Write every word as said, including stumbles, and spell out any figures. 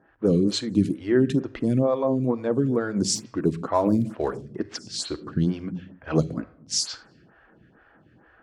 Those who give ear to the piano alone will never learn the secret of calling forth its supreme eloquence.